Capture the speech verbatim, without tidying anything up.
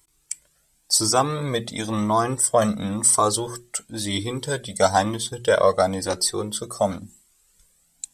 Zusammen mit ihren neuen Freunden versucht sie hinter die Geheimnisse der Organisation zu kommen.